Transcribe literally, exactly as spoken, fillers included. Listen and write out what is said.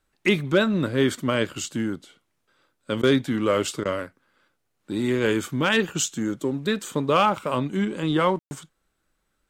Ik ben heeft mij gestuurd. En weet u, luisteraar, de Heer heeft mij gestuurd om dit vandaag aan u en jou te vertellen.